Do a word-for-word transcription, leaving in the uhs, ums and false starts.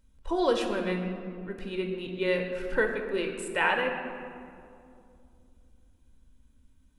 Polish women, repeated Mitya, perfectly ecstatic.